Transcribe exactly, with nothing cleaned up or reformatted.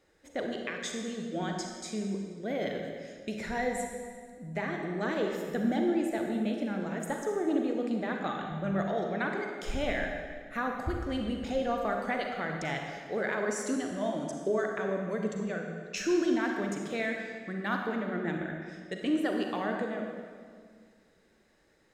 that we actually want to live, because that life, the memories that we make in our lives, that's what we're going to be looking back on when we're old. We're not going to care how quickly we paid off our credit card debt or our student loans or our mortgage. We are truly not going to care. We're not going to remember. The things that we are going to